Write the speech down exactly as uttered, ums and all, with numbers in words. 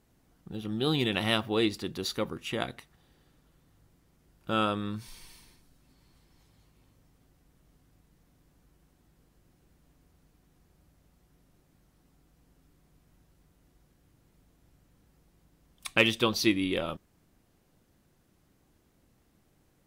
There's a million and a half ways to discover check. Um, I just don't see the... Uh,